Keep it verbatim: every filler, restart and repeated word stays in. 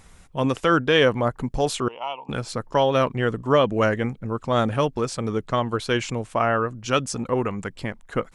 On the third day of my compulsory idleness, I crawled out near the grub wagon and reclined helpless under the conversational fire of Judson Odom, the camp cook.